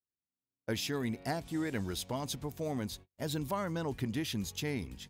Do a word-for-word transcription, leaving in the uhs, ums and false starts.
assuring accurate and responsive performance as environmental conditions change.